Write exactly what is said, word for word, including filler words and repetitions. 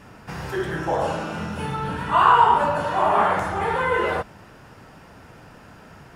Victory Park. Oh, with the cars. Where were you?